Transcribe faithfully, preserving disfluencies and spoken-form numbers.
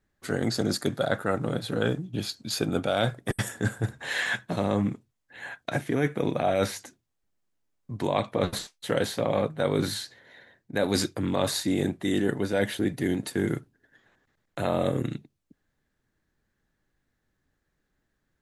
drinks and it's good background noise, right? You just sit in the back. Um, I feel like the last blockbuster I saw that was that was a must see in theater was actually Dune two. Um,